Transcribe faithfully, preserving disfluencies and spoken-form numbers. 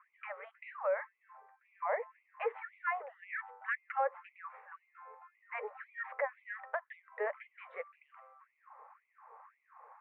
every viewer, or if you find little blood clots in your flow, then you must consult a doctor immediately.